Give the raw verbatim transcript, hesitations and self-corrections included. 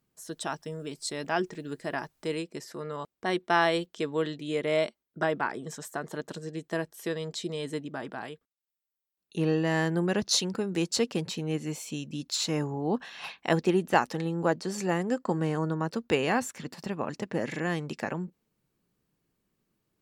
associato invece ad altri due caratteri che sono bai bai, che vuol dire bye bye, in sostanza la traslitterazione in cinese di bye bye. Il numero cinque invece, che in cinese si dice u, è utilizzato in linguaggio slang come onomatopea, scritto tre volte per indicare un